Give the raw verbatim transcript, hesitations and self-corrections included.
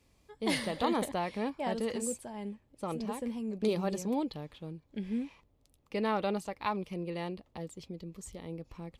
Ja, ich glaube Donnerstag, ne? ja, heute das kann ist gut sein. Sonntag. Ist nee, heute hier. Ist Montag schon. Mhm. Genau, Donnerstagabend kennengelernt, als ich mit dem Bus hier eingeparkt